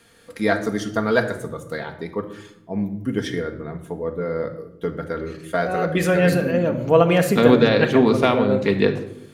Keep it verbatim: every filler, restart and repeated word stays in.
kijátszod, és utána leteszed azt a játékot, a büdös életben nem fogod uh, többet elő feltelepíteni. Bizony, ez valamilyen szinten... Jó, de Zsó, számoljunk egyet.